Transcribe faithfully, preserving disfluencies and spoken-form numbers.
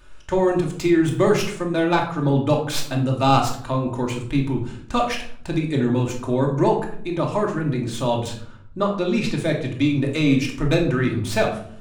Torrent of tears burst from their lacrimal ducts, and the vast concourse of people, touched to the innermost core, broke into heartrending sobs, not the least affected being the aged prebendary himself,